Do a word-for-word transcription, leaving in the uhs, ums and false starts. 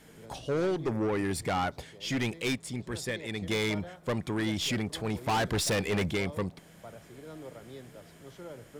cold the Warriors got, shooting eighteen percent in a game from three, shooting twenty-five percent in a game from